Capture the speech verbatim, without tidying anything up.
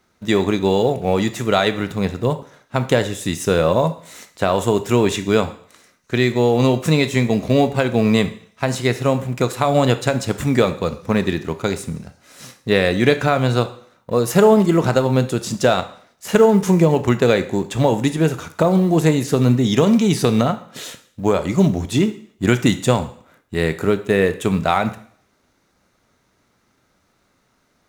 라디오 그리고 어, 유튜브 라이브를 통해서도 함께 하실 수 있어요. 자, 어서 들어오시고요. 그리고 오늘 오프닝의 주인공 공오팔공님 한식의 새로운 품격 사 원 협찬 제품 교환권 보내드리도록 하겠습니다. 예, 유레카 하면서 어, 새로운 길로 가다 보면 또 진짜 새로운 풍경을 볼 때가 있고 정말 우리 집에서 가까운 곳에 있었는데 이런 게 있었나? 뭐야 이건 뭐지? 이럴 때 있죠. 예, 그럴 때 좀 나한테